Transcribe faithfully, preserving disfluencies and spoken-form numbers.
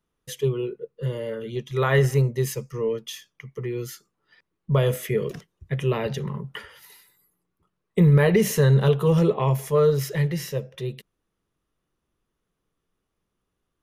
will uh, utilizing this approach to produce biofuel at large amount. In medicine, alcohol offers antiseptic